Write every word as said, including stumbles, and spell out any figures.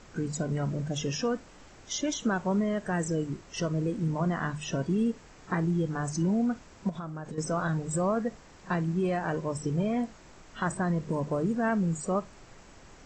بریتانیا منتشر شد، شش مقام قضایی شامل ایمان افشاری، علی مظلوم، محمد رضا عموزاد، علی القاسمی، حسن بابایی و موسی